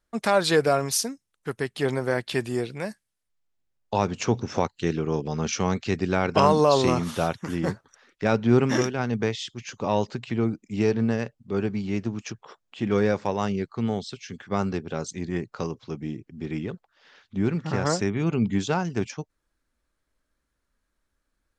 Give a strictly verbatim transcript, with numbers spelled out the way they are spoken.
tercih eder misin? Köpek yerine veya kedi yerine? Abi çok ufak gelir o bana. Şu an kedilerden Allah Allah. şeyim dertliyim. Ya diyorum böyle hani beş buçuk altı kilo yerine böyle bir yedi buçuk kiloya falan yakın olsa, çünkü ben de biraz iri kalıplı bir biriyim. Diyorum ki ya Aha. seviyorum, güzel de çok